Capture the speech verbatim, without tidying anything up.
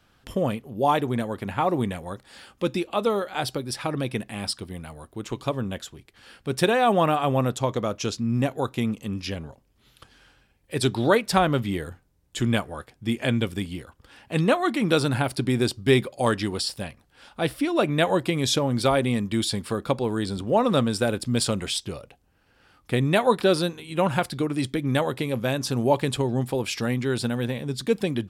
point, why do we network and how do we network? But the other aspect is how to make an ask of your network, which we'll cover next week. But today I want to I want to talk about just networking in general. It's a great time of year to network, the end of the year. And networking doesn't have to be this big, arduous thing. I feel like networking is so anxiety-inducing for a couple of reasons. One of them is that it's misunderstood. Okay, network doesn't, you don't have to go to these big networking events and walk into a room full of strangers and everything. And it's a good thing to